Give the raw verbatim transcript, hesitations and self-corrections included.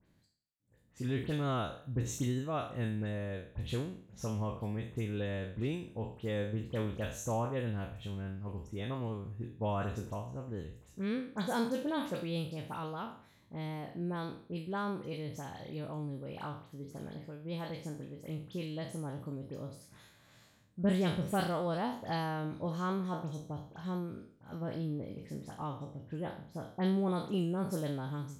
Skulle du kunna beskriva en person som har kommit till Bling och vilka olika stadier den här personen har gått igenom och vad resultatet har blivit? Mm, alltså entreprenörskap är egentligen för alla. Men ibland är det så här, your only way out för vissa människor. Vi hade exempelvis en kille som hade kommit till oss början på förra året och han hade hoppat, han var inne i liksom så här avhopparprogram. Så en månad innan så lämnade han sitt